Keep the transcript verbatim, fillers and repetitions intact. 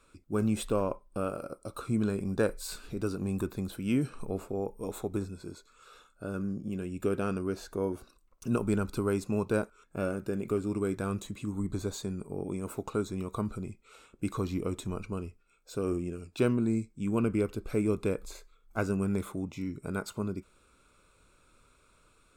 When you start uh, accumulating debts, it doesn't mean good things for you or for or for businesses. Um, you know, you go down the risk of not being able to raise more debt. Uh, then it goes all the way down to people repossessing or, you know, foreclosing your company because you owe too much money. So, you know, generally you want to be able to pay your debts as and when they fall due, and that's one of the